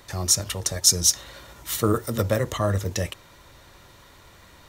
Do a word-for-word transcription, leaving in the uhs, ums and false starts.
in Central Texas for the better part of a decade.